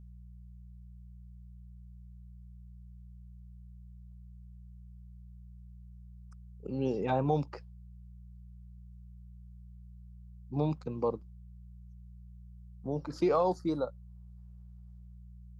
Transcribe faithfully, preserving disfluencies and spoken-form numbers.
يعني ممكن. ممكن برضه. ممكن في اه وفي لا.